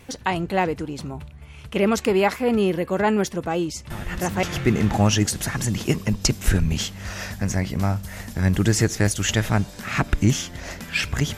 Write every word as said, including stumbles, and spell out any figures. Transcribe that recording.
a Enclave Turismo. Queremos que viajen y recorran nuestro país. Rafael. Ich bin in Branche X Y. Haben Sie nicht irgendeinen Tipp für mich? Dann sage ich immer, wenn du das jetzt wärst, du Stefan, hab ich. Sprich